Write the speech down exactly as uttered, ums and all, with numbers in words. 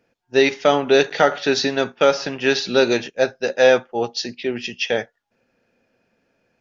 They found a cactus in a passenger's luggage at the airport security check.